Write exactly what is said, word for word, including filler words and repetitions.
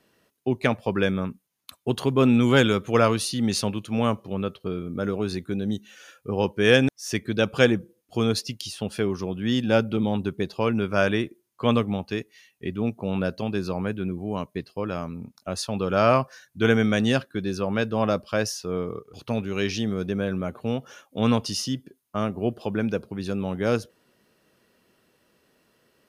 Aucun problème. Autre bonne nouvelle pour la Russie, mais sans doute moins pour notre malheureuse économie européenne, c'est que d'après les pronostics qui sont faits aujourd'hui, la demande de pétrole ne va aller qu'en augmenter. Et donc, on attend désormais de nouveau un pétrole à, à cent dollars. De la même manière que désormais, dans la presse euh, pourtant du régime d'Emmanuel Macron, on anticipe un gros problème d'approvisionnement en gaz.